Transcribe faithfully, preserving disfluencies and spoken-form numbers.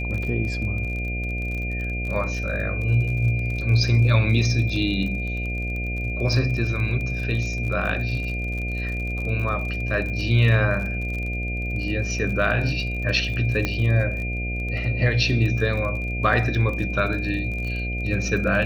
Como é que é isso, mano? Nossa, é um, um, é um misto de, com certeza, muita felicidade, com uma pitadinha de ansiedade. Acho que pitadinha é otimista, é uma baita de uma pitada de, de ansiedade.